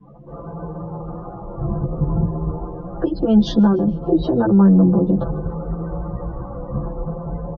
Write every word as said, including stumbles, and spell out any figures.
Пить меньше надо, и все нормально будет.